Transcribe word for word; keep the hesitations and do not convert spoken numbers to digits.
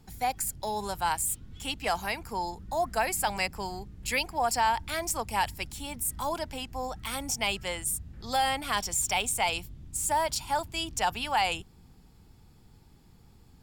affects all of us. Keep your home cool or go somewhere cool. Drink water and look out for kids, older people and neighbours. Learn how to stay safe. Search Healthy W A.